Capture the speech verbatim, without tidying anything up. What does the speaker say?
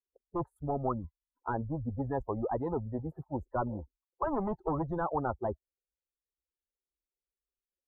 take small money and do the business for you. At the end of the day, these people will scam you. When you meet original owners like